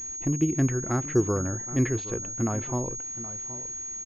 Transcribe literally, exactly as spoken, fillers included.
Kennedy entered after Werner, interested, and I followed.